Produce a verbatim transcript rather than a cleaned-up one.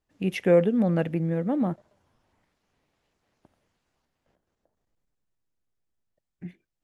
Hiç gördün mü onları bilmiyorum ama.